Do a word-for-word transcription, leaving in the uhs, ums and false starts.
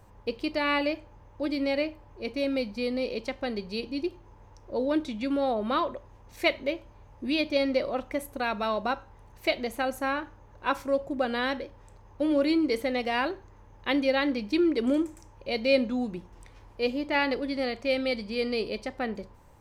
ekkitaale ujunere e temedde jeenayi e capanɗe jeeɗiɗi o wonti jumoowo mawɗo feɗɗe wiyetende orchestra Baobab feɗɗe salsa afro kubanaaɓe umurinde Sénégal andirande jimɗe mum e ɗen duuɓi e hitaande ujunere temedde jeenayi e capanɗe